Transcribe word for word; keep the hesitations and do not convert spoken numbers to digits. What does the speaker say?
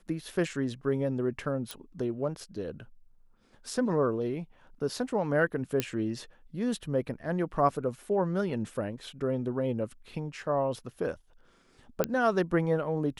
these fisheries bring in the returns they once did. Similarly, the Central American fisheries used to make an annual profit of four million francs during the reign of King Charles the Fifth, but now they bring in only